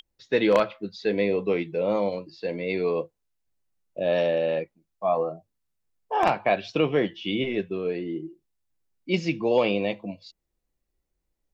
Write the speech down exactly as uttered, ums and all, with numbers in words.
estereótipo de ser meio doidão, de ser meio, é, como fala, ah, cara, extrovertido e easygoing, né, como